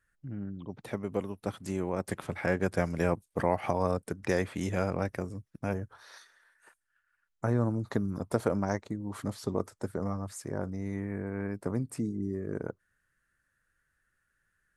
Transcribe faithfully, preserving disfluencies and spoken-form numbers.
مم. وبتحبي برضو تاخدي وقتك في الحاجة تعمليها براحة تبدعي فيها وهكذا. أيوة. أيوة، أنا ممكن أتفق معاكي وفي نفس الوقت أتفق مع نفسي يعني. طب أنتي